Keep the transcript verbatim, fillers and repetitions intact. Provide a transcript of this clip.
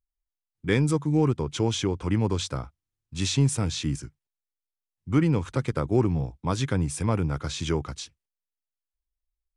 連続ゴールと調子を取り戻した自信さんシーズ。ブリのにけたゴールも間近に迫る中市場価値。